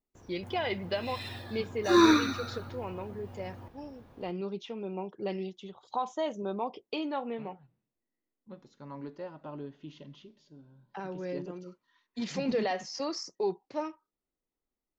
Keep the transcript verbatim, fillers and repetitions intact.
Ce qui est le cas évidemment, mais c'est la nourriture surtout en Angleterre. La nourriture me manque, la nourriture française me manque Ouais, énormément. ouais, parce qu'en Angleterre, à part le fish and chips, euh, Ah qu'est-ce qu'il y ouais, a non mais d'autre? ils font de la sauce au pain.